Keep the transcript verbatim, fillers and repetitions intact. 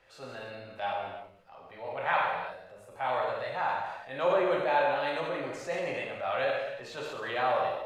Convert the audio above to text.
So then that would, that would be what would happen. That's the power that they had. And nobody would bat an eye, nobody would say anything about it. It's just the reality.